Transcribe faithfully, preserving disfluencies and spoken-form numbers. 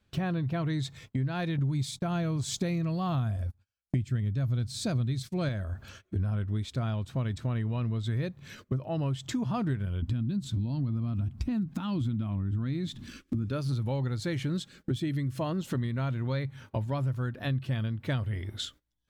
Cannon County's United We Style Stayin' Alive, featuring a definite seventies flair. United We Style twenty twenty-one was a hit, with almost two hundred in attendance, along with about ten thousand dollars raised for the dozens of organizations receiving funds from United Way of Rutherford and Cannon counties.